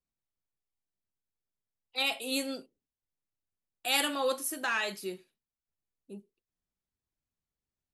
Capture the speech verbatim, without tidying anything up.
É, e era uma outra cidade.